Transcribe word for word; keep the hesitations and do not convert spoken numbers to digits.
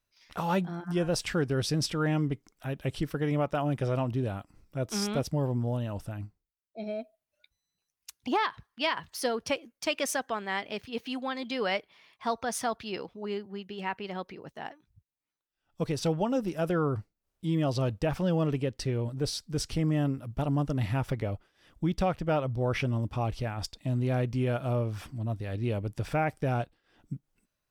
Oh, I uh, yeah, that's true. There's Instagram. I, I keep forgetting about that one because I don't do that. That's mm-hmm. that's more of a millennial thing. Mm-hmm. Yeah, yeah. So take take us up on that. If if you want to do it, help us help you. We we'd be happy to help you with that. Okay, so one of the other emails I definitely wanted to get to, this this came in about a month and a half ago. We talked about abortion on the podcast and the idea of, well, not the idea, but the fact that